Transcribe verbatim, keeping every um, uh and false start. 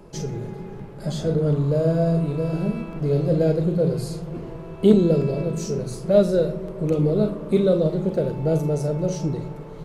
Ashhadu an la ilaha deganda la'ni ko'tarasiz. Illallohni tushirasiz. Ba'zi ulamolar illallohni ko'taradi. Ba'zi mazhablar shunday.